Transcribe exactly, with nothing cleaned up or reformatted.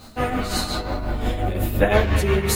Effective